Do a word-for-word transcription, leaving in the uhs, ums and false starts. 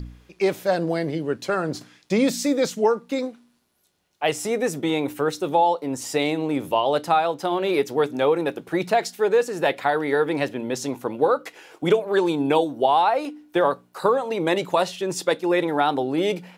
if and when he returns. Do you see this working? I see this being, first of all, insanely volatile, Tony. It's worth noting that the pretext for this is that Kyrie Irving has been missing from work. We don't really know why. There are currently many questions speculating around the league